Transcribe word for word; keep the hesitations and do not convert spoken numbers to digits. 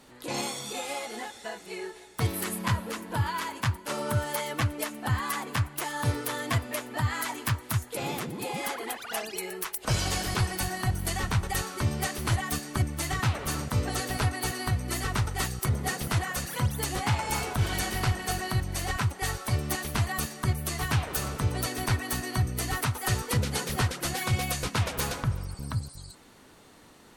Can't get enough of you. This is how we party. Boy, with your body. Come on, everybody. Can't get enough of you.